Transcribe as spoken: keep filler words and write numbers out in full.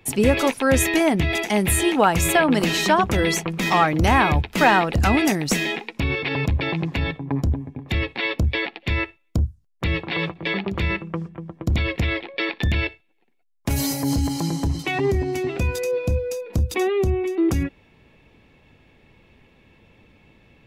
this vehicle for a spin and see why so many shoppers are now proud owners.